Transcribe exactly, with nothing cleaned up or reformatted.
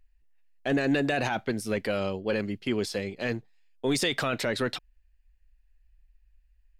And then, and then that happens like uh, what M V P was saying. And when we say contracts, we're talking